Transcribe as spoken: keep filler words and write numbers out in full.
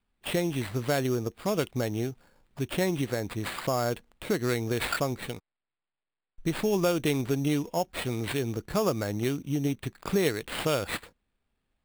changes the value in the product menu, the change event is fired, triggering this function. Before loading the new options in the color menu, you need to clear it first.